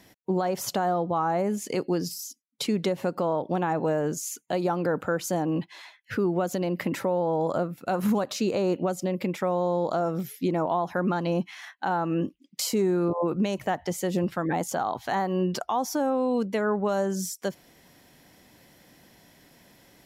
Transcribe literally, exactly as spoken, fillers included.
lifestyle wise, it was too difficult when I was a younger person who wasn't in control of, of what she ate, wasn't in control of, you know, all her money, um, to make that decision for myself. And also there was the